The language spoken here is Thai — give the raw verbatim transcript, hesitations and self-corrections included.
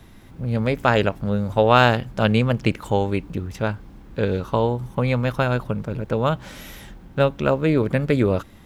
มึงยังไม่ไปหรอกมึงเพราะว่าตอนนี้มันติดโควิดอยู่ใช่ป่ะเออเขาเขายังไม่ค่อยให้คนไปแล้วแต่ว่าเราเราไปอยู่นั่นไปอยู่